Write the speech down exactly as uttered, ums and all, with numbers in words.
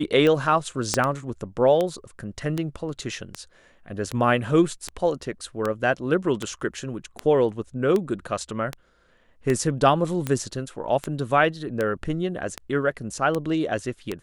The alehouse resounded with the brawls of contending politicians, and as mine host's politics were of that liberal description which quarrelled with no good customer, his hebdomadal visitants were often divided in their opinion as irreconcilably as if he had